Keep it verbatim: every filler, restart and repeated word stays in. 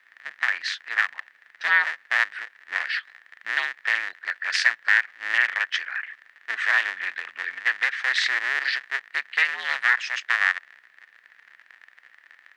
Mas, Ramo, tá óbvio, lógico. Não tenho o que acrescentar nem retirar. O velho líder do M D B foi cirúrgico e queima lavar suas palavras.